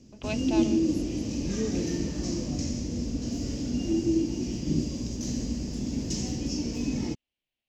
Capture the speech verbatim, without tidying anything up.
puede estar.